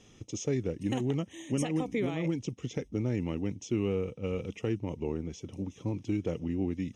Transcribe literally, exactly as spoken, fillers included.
to say that. You know, when I when, I went, when I went to protect the name, I went to a, a, a trademark lawyer and they said, "Oh, we can't do that. We already